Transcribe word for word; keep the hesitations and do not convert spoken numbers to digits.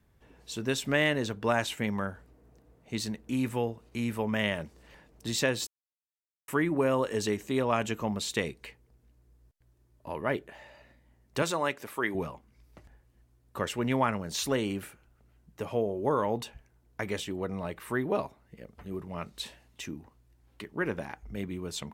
So this man is a blasphemer. He's an evil, evil man. He says free will is a theological mistake. All right. Doesn't like the free will. Of course, when you want to enslave the whole world, I guess you wouldn't like free will. You would want to get rid of that, maybe with some